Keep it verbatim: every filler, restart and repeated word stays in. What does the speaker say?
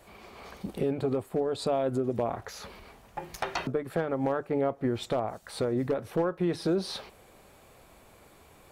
into the four sides of the box. I'm a big fan of marking up your stock. So you've got four pieces.